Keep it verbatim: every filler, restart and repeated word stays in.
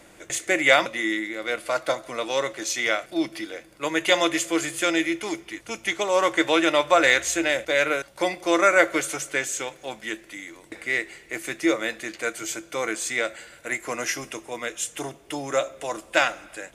Speriamo di aver fatto anche un lavoro che sia utile. Lo mettiamo a disposizione di tutti, tutti coloro che vogliono avvalersene per concorrere a questo stesso obiettivo, che effettivamente il terzo settore sia riconosciuto come struttura portante.